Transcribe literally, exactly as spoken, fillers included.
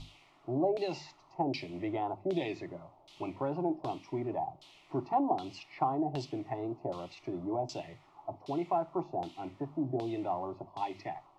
The latest tension began a few days ago when President Trump tweeted out, "For ten months, China has been paying tariffs to the U S A of twenty-five percent on fifty billion dollars of high tech.